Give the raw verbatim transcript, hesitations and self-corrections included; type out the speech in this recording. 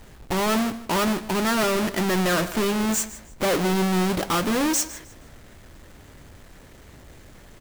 on, on, on our own, and then there are things that we need others